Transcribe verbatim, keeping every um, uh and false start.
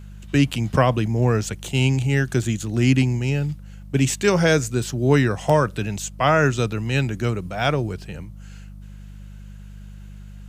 speaking probably more as a king here because he's leading men, but he still has this warrior heart that inspires other men to go to battle with him.